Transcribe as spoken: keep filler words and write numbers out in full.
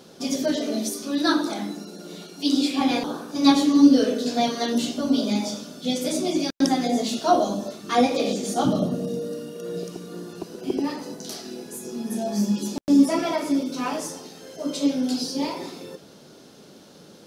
gdzie tworzymy wspólnotę. Widzisz, Heleno, te nasze mundurki mają nam przypominać, że jesteśmy związane ze szkołą, ale też ze sobą. Spędzamy razem czas, uczymy się,